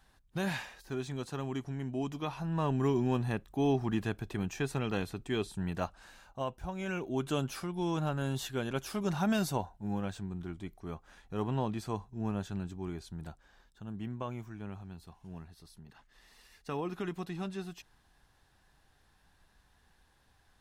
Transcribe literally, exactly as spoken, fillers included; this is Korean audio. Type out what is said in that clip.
네, 들으신 것처럼 우리 국민 모두가 한마음으로 응원했고 우리 대표팀은 최선을 다해서 뛰었습니다. 어, 평일 오전 출근하는 시간이라 출근하면서 응원하신 분들도 있고요. 여러분은 어디서 응원하셨는지 모르겠습니다. 저는 민방위 훈련을 하면서 응원을 했었습니다. 자, 월드컵 리포트 현지에서